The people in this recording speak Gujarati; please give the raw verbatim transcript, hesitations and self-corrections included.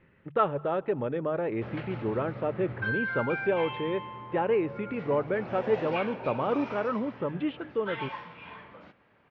હતા કે મને મારા એસીટી જોડાણ સાથે ઘણી સમસ્યાઓ છે, ત્યારે એસીટી બ્રોડબેન્ડ સાથે જવાનું તમારું કારણ હું સમજી શકતો નથી.